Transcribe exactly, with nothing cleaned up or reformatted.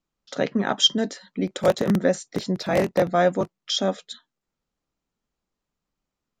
Streckenabschnitt liegt heute im westlichen Teil der Woiwodschaft.